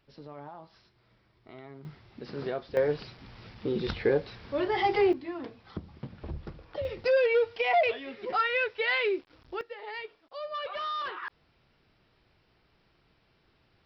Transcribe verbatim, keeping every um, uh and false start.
This is our house, and this is the upstairs. You just tripped. What the heck are you doing? Dude, are you okay? Are you okay? Are you okay? What the heck?